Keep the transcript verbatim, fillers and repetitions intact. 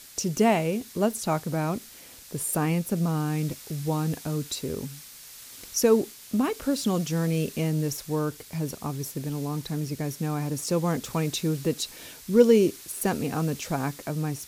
Today, let's talk about the Science of Mind one oh two. So my personal journey in this work has obviously been a long time. As you guys know, I had a stillborn at twenty-two that really sent me on the track of my